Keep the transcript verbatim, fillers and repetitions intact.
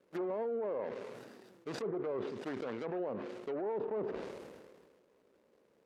Your own world. Let's look at those three things. Number one, the world's perfect.